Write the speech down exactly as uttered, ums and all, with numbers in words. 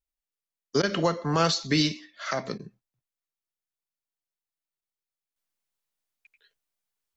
Let what must be happen.